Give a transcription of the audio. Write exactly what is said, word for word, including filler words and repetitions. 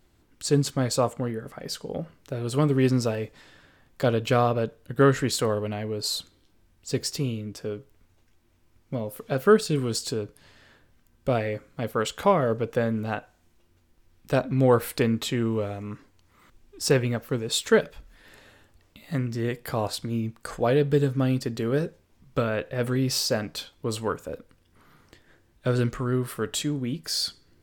since my sophomore year of high school. That was one of the reasons I got a job at a grocery store when I was sixteen to, well, at first it was to buy my first car, but then that that morphed into um, saving up for this trip. And it cost me quite a bit of money to do it, but every cent was worth it. I was in Peru for two weeks,